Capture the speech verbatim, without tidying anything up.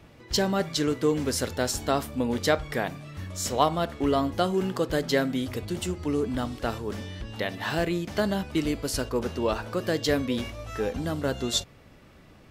Camat Jelutung beserta staf mengucapkan selamat ulang tahun Kota Jambi ke tujuh puluh enam tahun dan Hari Tanah Pilih Pesako Betuah Kota Jambi ke enam ratus